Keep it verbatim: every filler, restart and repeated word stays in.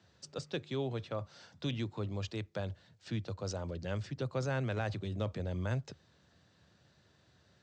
Az tök jó, hogyha tudjuk, hogy most éppen fűt a kazán, vagy nem fűt a kazán, mert látjuk, hogy egy napja nem ment,